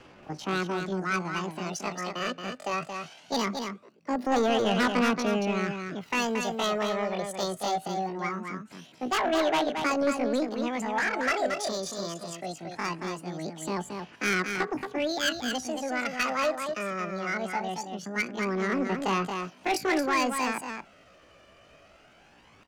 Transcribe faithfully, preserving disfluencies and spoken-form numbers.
we'll travel and do live events or something like that. But, uh, you know, you know, hopefully you're, you're helping out your, uh, your friends, your family, everybody's staying safe and doing well. So, but that would really like your Cloud News of the Week, and there was a lot of money that changed hands this week from Cloud News of the Week. So, uh, a couple free acquisitions we want to highlight. Um, you know, obviously there's, there's a lot going on, but uh, first one was... Uh,